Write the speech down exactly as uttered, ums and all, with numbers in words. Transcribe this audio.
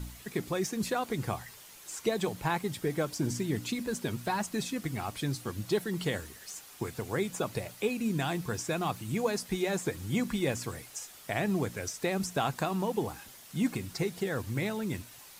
Marketplace and shopping cart. Schedule package pickups and see your cheapest and fastest shipping options from different carriers, with rates up to eighty-nine percent off U S P S and U P S rates. And with the Stamps dot com mobile app, you can take care of mailing and